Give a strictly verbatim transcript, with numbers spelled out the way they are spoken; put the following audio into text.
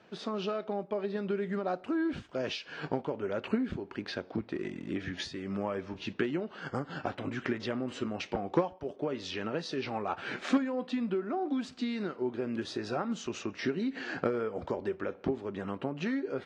Saint-Jacques en parisienne de légumes à la truffe, fraîche. Encore de la truffe, au prix que ça coûte, et, et vu que c'est moi et vous qui payons, hein, attendu que les diamants ne se mangent pas encore, pourquoi ils se gêneraient ces gens-là? Feuillantine de langoustine aux graines de sésame, sauce au curry, euh, encore des plats de pauvres bien entendu, euh,